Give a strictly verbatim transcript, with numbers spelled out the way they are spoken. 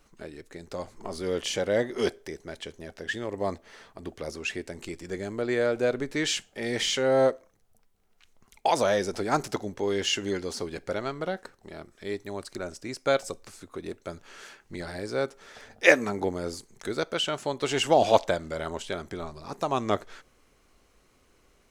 egyébként a, a zöld sereg. Öt tét meccset nyertek zsinórban, a duplázós héten két idegenbeli elderbit is, és az a helyzet, hogy Antetokounmpo és Vildosa ugye perememberek, hét nyolc kilenc tíz perc, attól függ, hogy éppen mi a helyzet. Hernán Gómez közepesen fontos, és van hat embere most jelen pillanatban Atamannak.